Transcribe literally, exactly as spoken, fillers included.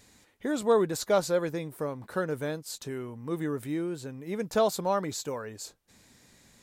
Here's where we discuss everything from current events to movie reviews and even tell some Army stories.